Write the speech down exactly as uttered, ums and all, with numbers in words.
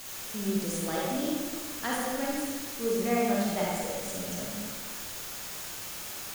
Can you dislike me? asked the prince, who was very much vexed at the same time.